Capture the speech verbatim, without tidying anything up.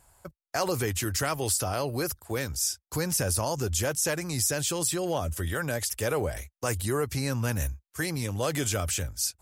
Elevate your travel style with Quince. Quince has all the jet-setting essentials you'll want for your next getaway, like European linen, premium luggage options,